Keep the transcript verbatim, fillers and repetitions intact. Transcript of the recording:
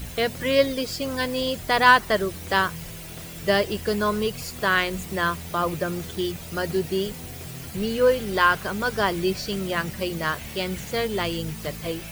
ꯑꯦꯄ꯭ꯔꯤꯜ ꯂꯤꯁꯤꯡ ꯑꯅꯤ ꯇꯔꯥꯇꯔꯨꯛꯇ ꯗ ꯏꯀꯣꯅꯣꯃꯤꯛꯁ ꯇꯥꯏꯝꯁꯅ ꯄꯥꯎꯗꯝꯈꯤ ꯃꯗꯨꯗꯤ ꯃꯤꯑꯣꯏ ꯂꯥꯛꯈ ꯑꯃꯒ ꯂꯤꯁꯤꯡ ꯌꯥꯡꯈꯩꯅ ꯀꯦꯟꯁꯔ ꯂꯥꯌꯦꯡ ꯆꯠꯊꯩ꯫